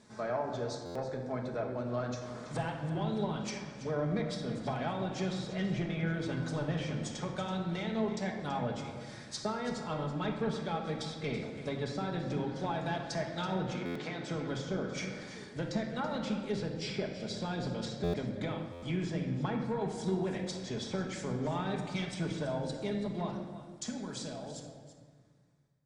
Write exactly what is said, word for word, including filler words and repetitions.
Biologists all can point to that one lunch. That one lunch, where a mix of biologists, engineers, and clinicians took on nanotechnology, science on a microscopic scale. They decided to apply that technology to cancer research. The technology is a chip the size of a stick of gum, using microfluidics to search for live cancer cells in the blood, tumor cells,